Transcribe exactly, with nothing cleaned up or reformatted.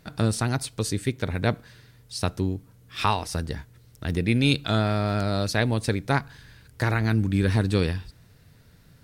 uh, sangat spesifik terhadap satu hal saja. Nah, jadi ini uh, saya mau cerita karangan Budi Raharjo ya.